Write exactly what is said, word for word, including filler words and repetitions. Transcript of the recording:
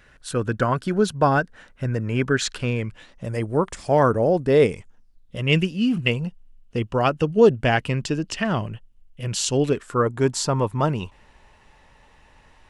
So the donkey was bought, and the neighbors came, and they worked hard all day. And in the evening, they brought the wood back into the town and sold it for a good sum of money.